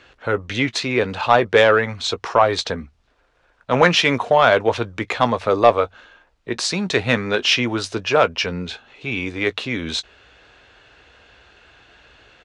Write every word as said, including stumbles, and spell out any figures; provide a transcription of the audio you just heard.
Her beauty and high bearing surprised him, and when she inquired what had become of her lover, it seemed to him that she was the judge and he the accused.